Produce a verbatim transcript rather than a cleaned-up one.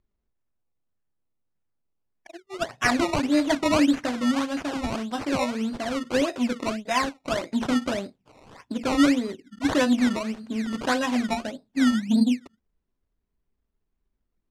عندهم أجهزة كده بيستخدموها مثلا البشرة ومش عارف ايه، بترجعك إنسان تاني، بتعمل بشرة جديدة، مش بتصلح البشرة.